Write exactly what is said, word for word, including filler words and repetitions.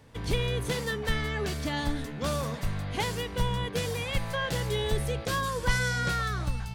Kids in America, whoa, everybody live for the music.